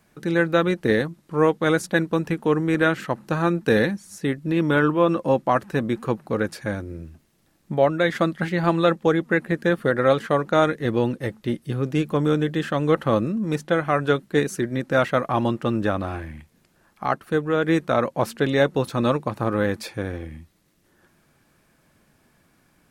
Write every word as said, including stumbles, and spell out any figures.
বাতিলের দাবিতে প্রো প্যালেস্টাইনপন্থী কর্মীরা সপ্তাহান্তে সিডনি, মেলবোর্ন ও পার্থে বিক্ষোভ করেছেন। বন্ডায় সন্ত্রাসী হামলার পরিপ্রেক্ষিতে ফেডারাল সরকার এবং একটি ইহুদি কমিউনিটি সংগঠন মিস্টার হারজগকে সিডনিতে আসার আমন্ত্রণ জানায়। আট ফেব্রুয়ারি তার অস্ট্রেলিয়ায় পৌঁছানোর কথা রয়েছে।